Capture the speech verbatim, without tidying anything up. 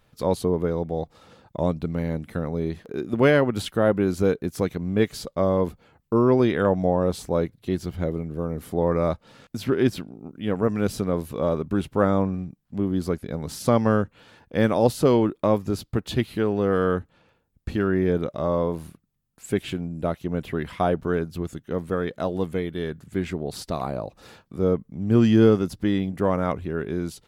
It's also available on demand currently. The way I would describe it is that it's like a mix of early Errol Morris, like Gates of Heaven in Vernon, Florida. It's it's you know reminiscent of uh, the Bruce Brown movies like The Endless Summer, and also of this particular period of fiction documentary hybrids with a, a very elevated visual style. The milieu that's being drawn out here is